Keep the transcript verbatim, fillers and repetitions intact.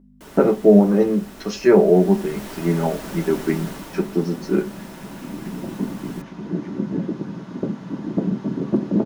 ただこう年、年を追うごとに次の魅力にちょっとずつ